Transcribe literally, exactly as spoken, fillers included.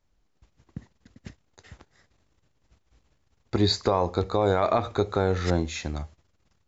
пристал какая ах какая женщина